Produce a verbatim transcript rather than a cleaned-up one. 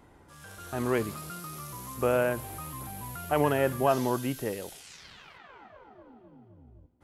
I'm ready, but I want to add one more detail.